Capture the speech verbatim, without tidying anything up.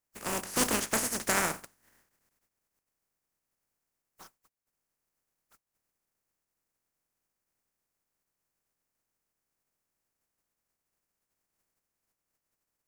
أنا مبسوطة مش حاسس بتعب.